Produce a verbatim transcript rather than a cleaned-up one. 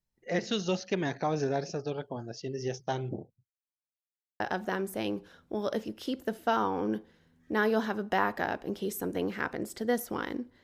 Esos dos que me acabas de dar, esas dos recomendaciones ya están. Of them saying, well, if you keep the phone, now you'll have a backup in case something happens to this one.